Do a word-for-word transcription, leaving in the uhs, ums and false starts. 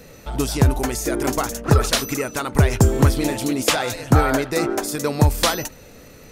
doze anos comecei a trampar, relaxado queria estar na praia, umas minas de mini saia. Meu M D, cê deu uma falha.